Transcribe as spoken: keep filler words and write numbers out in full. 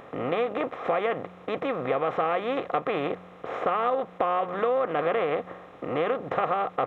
नेगिब फयद इति व्यवसायी अपि साओ पावलो नगरे निरुद्धः